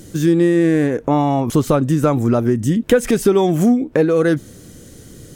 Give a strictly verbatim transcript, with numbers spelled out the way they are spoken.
Unis en soixante-dix ans, vous l'avez dit. Qu'est-ce que selon vous, elle aurait